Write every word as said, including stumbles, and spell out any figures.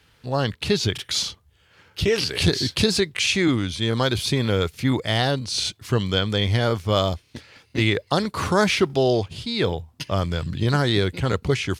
line, Kizik's. Kizik's? Kizik shoes. You might have seen a few ads from them. They have uh, the uncrushable heel on them. You know how you kind of push your